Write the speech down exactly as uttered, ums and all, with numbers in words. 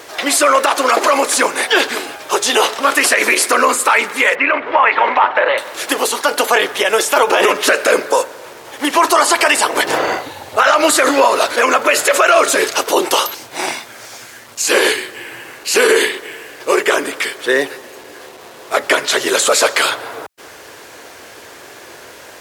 Mi sono dato una promozione. Oggi no. Ma ti sei visto? Non stai in piedi, non puoi combattere. Devo soltanto fare il pieno e starò bene. Non c'è tempo. Mi porto la sacca di sangue. Ma la museruola è una bestia feroce. Appunto. Sì, sì. Organic. Sì. Agganciagli la sua sacca.